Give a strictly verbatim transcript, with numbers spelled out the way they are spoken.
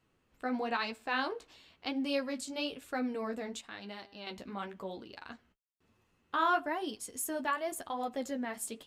from what I've found, and they originate from northern China and Mongolia. All right, so that is all the domesticated